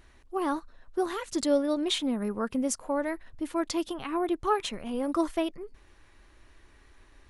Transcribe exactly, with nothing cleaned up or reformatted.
Well, we'll have to do a little missionary work in this quarter before taking our departure, eh, Uncle Phaeton?